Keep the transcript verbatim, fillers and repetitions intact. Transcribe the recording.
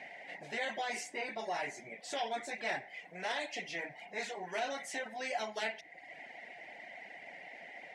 thereby stabilizing it. So once again, nitrogen is relatively electric.